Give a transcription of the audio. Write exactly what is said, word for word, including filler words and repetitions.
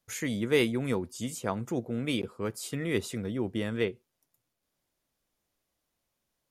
是一位拥有极强助攻力和侵略性的右边卫。